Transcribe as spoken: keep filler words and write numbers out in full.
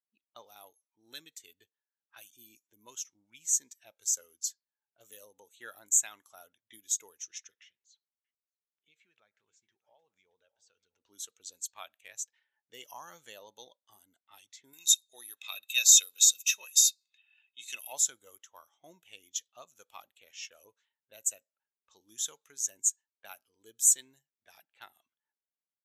allow limited, that is the most recent episodes available here on SoundCloud due to storage restrictions. If you would like to listen to all of the old episodes of the Palooza Presents podcast, they are available on iTunes or your podcast service of choice. You can also go to our homepage of the podcast show. That's at palooza presents dot libsyn dot com.